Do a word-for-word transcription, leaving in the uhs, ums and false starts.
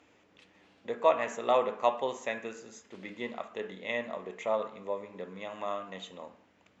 The court has allowed the couple's sentences to begin after the end of the trial involving the Myanmar national.